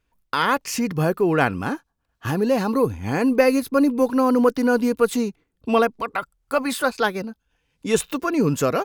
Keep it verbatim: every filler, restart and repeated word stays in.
आठ सिट भएको उडानमा हामीलाई हाम्रो ह्यान्ड ब्यागेज पनि बोक्न अनुमति नदिएपछि मलाई पटक्क विश्वास लागेन। यस्तो पनि हुन्छ र?